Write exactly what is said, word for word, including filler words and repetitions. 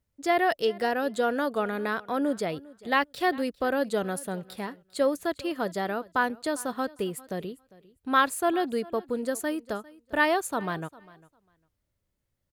ଯାର ଏଗାର ଜନଗଣନା ଅନୁଯାୟୀ ଲାକ୍ଷାଦ୍ୱୀପର ଜନସଂଖ୍ୟା ଚଉଷଠି ହଜାର ପାଞ୍ଚଶହ ତେସ୍ତରି, ମାର୍ଶଲ ଦ୍ୱୀପପୁଞ୍ଜ ସହିତ ପ୍ରାୟ ସମାନ ।